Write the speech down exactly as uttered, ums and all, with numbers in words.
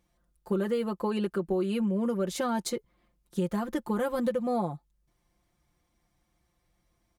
குலதெய்வ கோயிலுக்கு போய் மூணு வருஷம் ஆச்சு. ஏதாவது குறை வந்துடுமோ?